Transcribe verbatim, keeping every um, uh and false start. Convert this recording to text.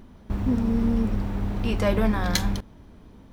ดีใจด้วยนะ